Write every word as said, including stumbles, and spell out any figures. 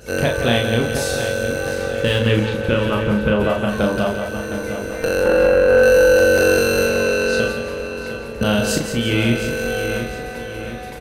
kept playing notes. Then they would just build up and build up and build up. So, uh, sixty years.